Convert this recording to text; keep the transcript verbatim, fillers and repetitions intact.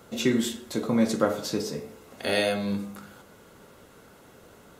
You choose to come here to Bradford City? Um,